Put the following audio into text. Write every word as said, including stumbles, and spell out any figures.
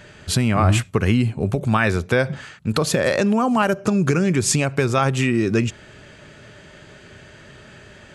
assim, eu uhum. acho, por aí, ou um pouco mais até. Então, assim, é, não é uma área tão grande assim, apesar de... de